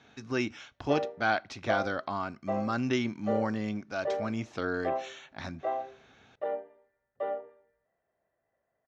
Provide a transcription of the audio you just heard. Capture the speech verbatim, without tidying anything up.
put back together on Monday morning, the twenty-third, and